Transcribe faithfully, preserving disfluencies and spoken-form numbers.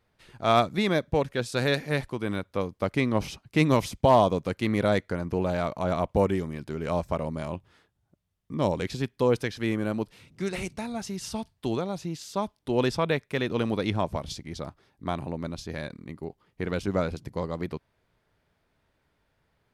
Uh, viime podcastissa he, hehkutin, että tota, King, of, King of Spa, tota, Kimi Räikkönen tulee ja ajaa podiumilta yli Alfa Romeolla. No oliko se sitten toisteksi viimeinen, mutta kyllä hei, tällä siis sattuu, tällä siis sattuu. Oli sadekelit, oli muuten ihan farssikisa. Mä en halua mennä siihen niin kuin, hirveän syvällisesti, kun alkaa vitut.